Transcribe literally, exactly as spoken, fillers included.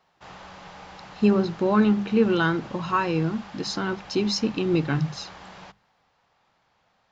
He was born in Cleveland, Ohio, the son of gypsy immigrants.